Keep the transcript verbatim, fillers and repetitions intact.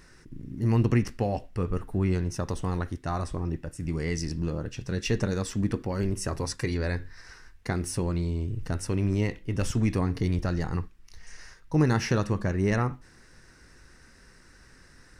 il mondo Britpop, per cui ho iniziato a suonare la chitarra suonando i pezzi di Oasis, Blur, eccetera eccetera, e da subito poi ho iniziato a scrivere canzoni canzoni mie, e da subito anche in italiano. Come nasce la tua carriera?